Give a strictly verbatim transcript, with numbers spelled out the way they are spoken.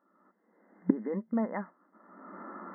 Eventmager